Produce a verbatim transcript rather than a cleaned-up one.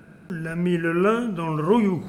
La mille l'un dans le royaume.